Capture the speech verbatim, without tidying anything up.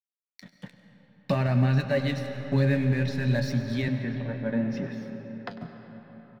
Para más detalles pueden verse las siguientes referencias.